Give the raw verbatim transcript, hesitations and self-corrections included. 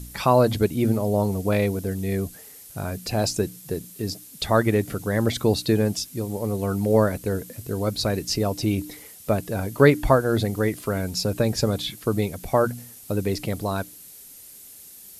college, but even along the way with their new uh, test that, that is targeted for grammar school students. You'll want to learn more at their at their website at C L T. But uh, great partners and great friends. So thanks so much for being a part of the Basecamp Live.